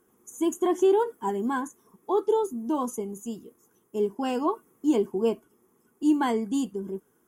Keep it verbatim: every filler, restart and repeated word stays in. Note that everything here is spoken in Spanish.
Se extrajeron, además, otros dos sencillos, "El juego" y "El juguete", y "Malditos refugios".